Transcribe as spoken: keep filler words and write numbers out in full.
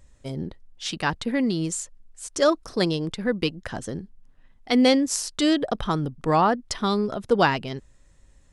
And she got to her knees, still clinging to her big cousin, and then stood upon the broad tongue of the wagon